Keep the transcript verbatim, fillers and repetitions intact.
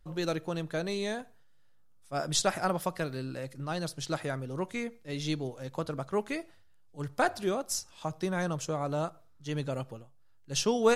بيقدر يكون إمكانية. فمش راح أنا بفكر الناينرز مش راح يعملوا روكي يجيبوا كوتر باك روكي. والباتريوتس حاطين عينهم شوي على جيمي جارابولو لشو هو